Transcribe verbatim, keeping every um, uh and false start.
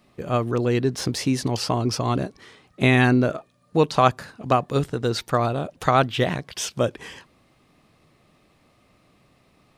uh, related, some seasonal songs on it. And uh, we'll talk about both of those product, projects. But